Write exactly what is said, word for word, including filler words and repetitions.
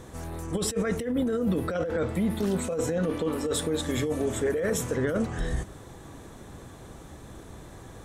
você vai terminando cada capítulo, fazendo todas as coisas que o jogo oferece, tá ligado?